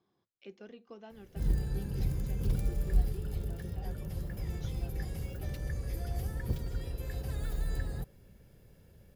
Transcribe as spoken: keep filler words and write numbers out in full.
Etorriko da nortasunetik, hizkuntzatik, kulturatik eta horretarako komunikazioak.